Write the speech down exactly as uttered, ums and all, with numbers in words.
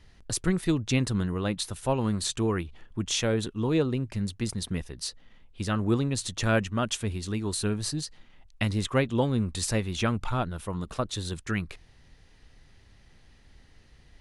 A Springfield gentleman relates the following story, which shows Lawyer Lincoln's business methods, his unwillingness to charge much for his legal services, and his great longing to save his young partner from the clutches of drink.